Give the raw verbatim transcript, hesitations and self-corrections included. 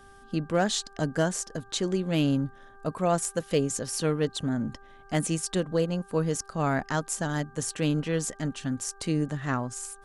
He brushed a gust of chilly rain across the face of Sir Richmond as he stood waiting for his car outside the stranger's entrance to the house.